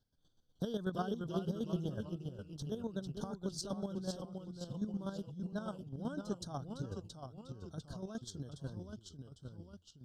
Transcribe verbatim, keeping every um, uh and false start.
Hey everybody, Dave Hagen here. Today we're going to talk with someone that you might not want to talk to, a collection attorney.